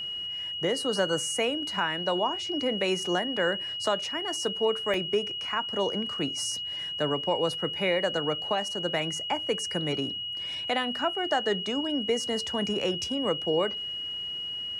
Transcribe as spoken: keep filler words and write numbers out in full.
This was at the same time the Washington-based lender saw China's support for a big capital increase. The report was prepared at the request of the bank's ethics committee. It uncovered that the Doing Business twenty eighteen report